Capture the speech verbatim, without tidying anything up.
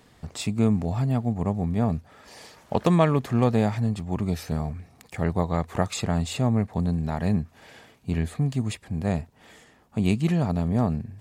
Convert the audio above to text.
지금 뭐 하냐고 물어보면 어떤 말로 둘러대야 하는지 모르겠어요. 결과가 불확실한 시험을 보는 날엔 이를 숨기고 싶은데 얘기를 안 하면